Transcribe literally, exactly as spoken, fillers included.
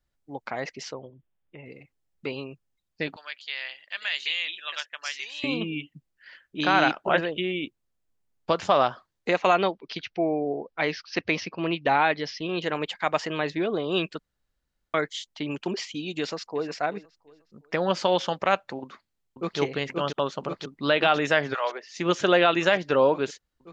locais que são é, bem... Sei como é que é. Emergente, tem locais que é mais difícil. E, cara, olha que... Pode falar. Eu ia falar, não, que tipo, aí você pensa em comunidade, assim, geralmente acaba sendo mais violento, tem muito homicídio, essas coisas, sabe? Tem uma solução pra tudo. Eu penso que tem uma solução pra tudo. Legaliza as drogas. Se você legaliza as drogas,